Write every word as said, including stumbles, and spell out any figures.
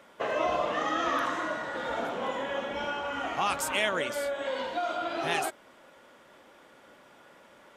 Hawks Aries has